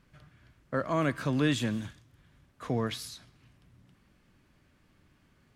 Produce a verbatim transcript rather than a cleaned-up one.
are on a collision course.